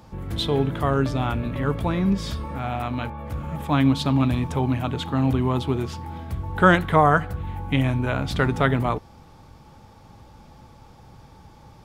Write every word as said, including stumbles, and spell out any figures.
Sold cars on airplanes. Um, I'm flying with someone and he told me how disgruntled he was with his current car and uh, started talking about